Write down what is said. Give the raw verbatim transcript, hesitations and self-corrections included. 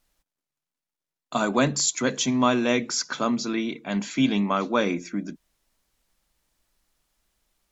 I went stretching my legs clumsily and feeling my way through the